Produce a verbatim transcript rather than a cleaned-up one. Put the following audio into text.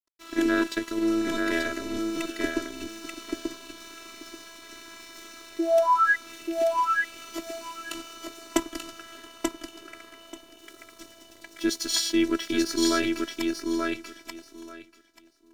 And I take a look at him, look at him. Just to see what he is like, what he is like.